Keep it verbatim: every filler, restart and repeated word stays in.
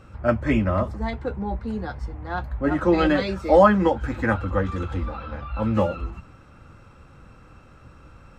and peanut. So they put more peanuts in that. When you're calling it, I'm not picking up a great deal of peanut in there. I'm not.